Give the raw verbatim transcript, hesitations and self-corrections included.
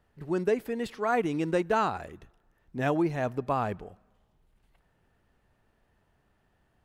When they finished writing and they died, now we have the Bible.